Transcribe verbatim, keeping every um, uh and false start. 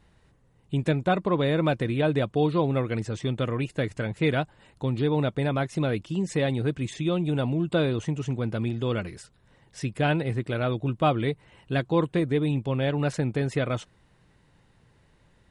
Intentar proveer material de apoyo a una organización terrorista extranjera conlleva una pena máxima de quince años de prisión y una multa de doscientos cincuenta mil dólares. Si Khan es declarado culpable, la Corte debe imponer una sentencia razonable.